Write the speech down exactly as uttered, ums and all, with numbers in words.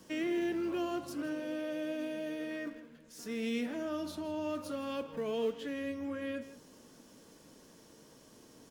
In God's name, see hell's hordes approaching with